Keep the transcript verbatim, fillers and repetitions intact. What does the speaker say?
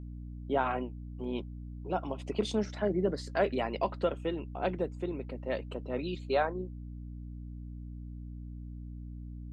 يعني لأ ما افتكرش إن أنا شُفت حاجة جديدة، بس أ يعني أكتر فيلم أجدد فيلم كتا كتاريخ يعني